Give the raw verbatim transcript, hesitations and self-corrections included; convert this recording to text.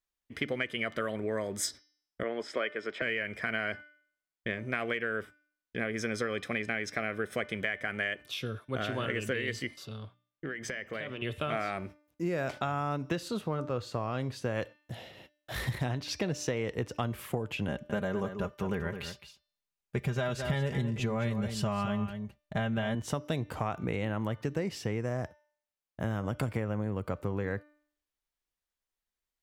people making up their own worlds. They're almost like as Acharya, and kind of you know, now later, you know, he's in his early twenties now. He's kind of reflecting back on that. Sure, what you uh, wanted I guess to be. I guess you, so exactly. Kevin, your thoughts? Um, yeah, um, this is one of those songs that I'm just gonna say it. It's unfortunate that I looked, I looked up the up lyrics. The lyrics. Because I was, was kind of enjoying, enjoying the song, the song, and then something caught me, and I'm like, did they say that? And I'm like, okay, let me look up the lyric.